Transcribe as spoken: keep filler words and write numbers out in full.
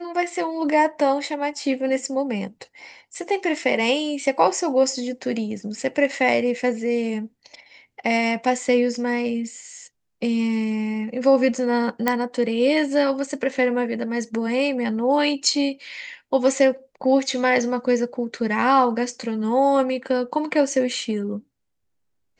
não vai ser um lugar tão chamativo nesse momento. Você tem preferência? Qual o seu gosto de turismo? Você prefere fazer, eh, passeios mais, eh, envolvidos na na natureza ou você prefere uma vida mais boêmia à noite? Ou você curte mais uma coisa cultural, gastronômica? Como que é o seu estilo?